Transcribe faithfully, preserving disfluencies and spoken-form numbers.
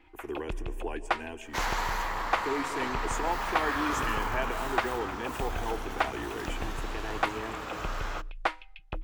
for the rest of the flight, so now she's facing assault charges and had to undergo a mental health evaluation. That's a good idea.